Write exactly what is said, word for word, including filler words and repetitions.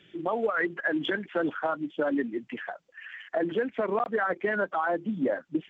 موعد الجلسة الخامسة للانتخاب. الجلسة الرابعة كانت عادية